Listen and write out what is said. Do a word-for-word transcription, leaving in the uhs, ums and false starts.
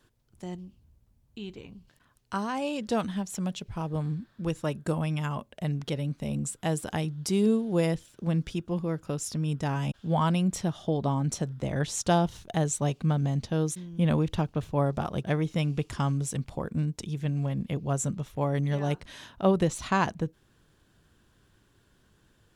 than eating. I don't have so much a problem with like going out and getting things as I do with when people who are close to me die, wanting to hold on to their stuff as like mementos. Mm. You know, we've talked before about like everything becomes important even when it wasn't before. And you're yeah. like, oh, this hat that